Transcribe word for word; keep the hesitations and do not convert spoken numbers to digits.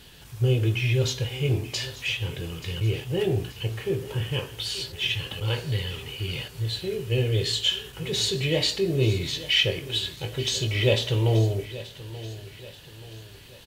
Maybe just a hint of shadow down here. Then I could perhaps shadow right down here. You see, various. I'm just suggesting these shapes. I could suggest a long.